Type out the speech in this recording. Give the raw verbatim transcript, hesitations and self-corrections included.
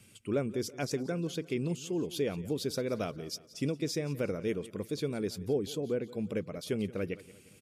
postulantes asegurándose que no solo sean voces agradables, sino que sean verdaderos profesionales voice-over con preparación y trayectoria.